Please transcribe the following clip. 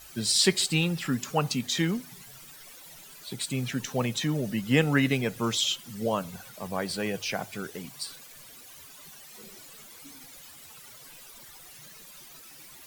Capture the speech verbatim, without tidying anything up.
is sixteen through twenty-two. sixteen through twenty-two. We'll begin reading at verse one of Isaiah chapter eight.